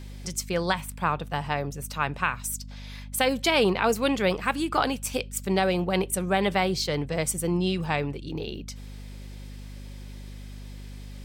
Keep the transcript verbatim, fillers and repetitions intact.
to feel less proud of their homes as time passed. So Jane, I was wondering, have you got any tips for knowing when it's a renovation versus a new home that you need?